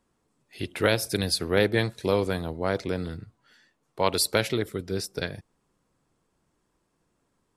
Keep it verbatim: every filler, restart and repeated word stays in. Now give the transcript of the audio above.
He dressed in his Arabian clothing of white linen, bought especially for this day.